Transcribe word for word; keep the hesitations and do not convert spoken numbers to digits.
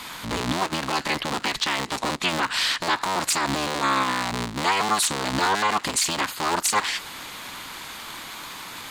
del due virgola trentuno per cento. Continua la corsa dell'euro sull'euro che si rafforza